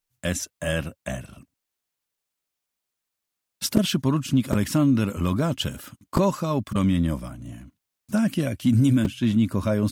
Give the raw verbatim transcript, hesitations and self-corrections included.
S R R. Starszy porucznik Aleksander Logaczew kochał promieniowanie. Tak jak inni mężczyźni kochają